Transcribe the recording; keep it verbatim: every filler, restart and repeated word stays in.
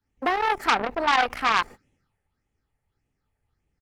ได้ค่ะ ไม่เป็นไรค่ะ